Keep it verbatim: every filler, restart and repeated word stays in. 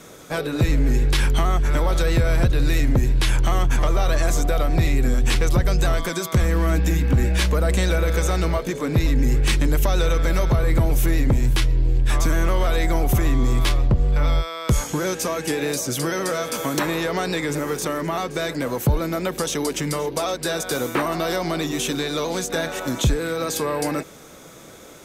Had to leave me, huh? And watch out, yeah, had to leave me, huh? A lot of answers that I'm needing. It's like I'm dying cause this pain run deeply, but I can't let her cause I know my people need me. And if I let up, ain't nobody gon' feed me. So ain't nobody gon' feed me. Real talk, yeah, this is real rap. On any of my niggas, never turn my back. Never falling under pressure, what you know about that? Instead of blowing all your money, you should lay low and stack and chill, that's what I wanna